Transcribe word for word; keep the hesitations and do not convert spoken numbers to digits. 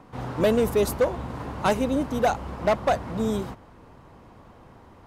manifesto akhirnya tidak dapat di